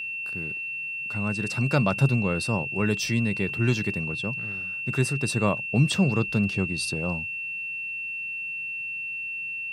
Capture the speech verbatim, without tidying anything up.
그 강아지를 잠깐 맡아둔 거여서 원래 주인에게 돌려주게 된 거죠. 음. 근데 그랬을 때 제가 엄청 울었던 기억이 있어요.